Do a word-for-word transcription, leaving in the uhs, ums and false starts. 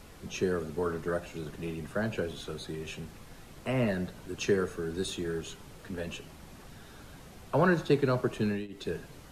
the chair of the board of directors of the Canadian Franchise Association, and the chair for this year's convention. I wanted to take an opportunity to